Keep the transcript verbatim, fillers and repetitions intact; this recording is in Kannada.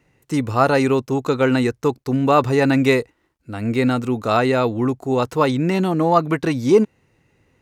ಜಾಸ್ತಿ ಭಾರ ಇರೋ ತೂಕಗಳ್ನ ಎತ್ತೋಕ್ ತುಂಬಾ ಭಯ ನಂಗೆ. ನಂಗೇನಾದ್ರೂ ಗಾಯ, ಉಳುಕು ಅಥ್ವಾ ಇನ್ನೇನೋ ನೋವಾಗ್ಬಿಟ್ರೆ ಏನ್